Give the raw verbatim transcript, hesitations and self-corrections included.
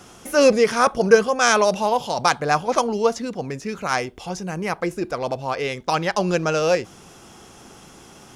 สืบสิครับผมเดินเข้ามารปภก็ขอบัตรไปแล้วเขาก็ต้องรู้ว่าชื่อผมเป็นชื่อใครเพราะฉะนั้นเนี่ยไปสืบจากรปภเองตอนนี้เอาเงินมาเลย